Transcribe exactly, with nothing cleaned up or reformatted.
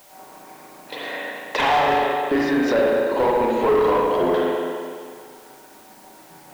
Teil bis in sein Brocken Vollkornbrot.